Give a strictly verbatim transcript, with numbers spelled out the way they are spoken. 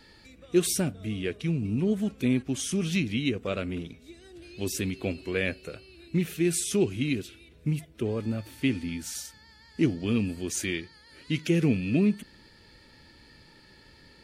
Eu sabia que um novo tempo surgiria para mim. Você me completa, me fez sorrir, me torna feliz. Eu amo você e quero muito